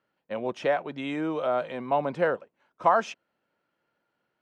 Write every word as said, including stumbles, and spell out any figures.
and we'll chat with you uh, in momentarily. Car